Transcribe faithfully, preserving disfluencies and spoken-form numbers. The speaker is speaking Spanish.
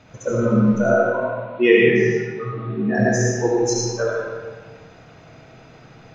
Esta es una montada con dientes longitudinales de poco sector.